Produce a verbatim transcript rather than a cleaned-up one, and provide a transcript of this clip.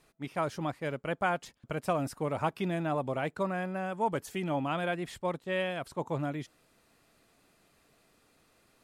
Michael Schumacher, prepáč, predsa len skôr Häkkinen alebo Räikkönen. Vôbec Finov máme radi v športe a v skokoch na lyži?